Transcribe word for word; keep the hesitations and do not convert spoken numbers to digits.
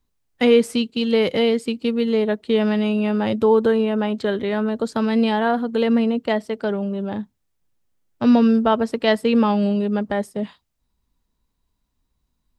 AC की ले AC की भी ले रखी है मैंने ईएमआई, दो दो ईएमआई चल रही है। मेरे को समझ नहीं आ रहा अगले महीने कैसे करूंगी मैं, और मम्मी पापा से कैसे ही मांगूंगी मैं पैसे।